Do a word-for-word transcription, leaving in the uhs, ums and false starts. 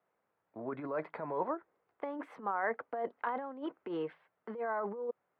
Would you like to come over? Thanks, Mark, but I don't eat beef. There are rules.